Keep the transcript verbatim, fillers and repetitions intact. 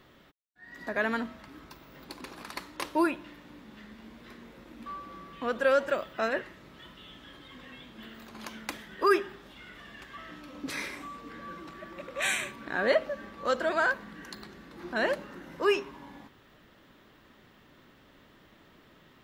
Saca la mano. ¡Uy! Otro, otro. A ver. ¡Uy! A ver. Otro más. A ver. ¡Uy!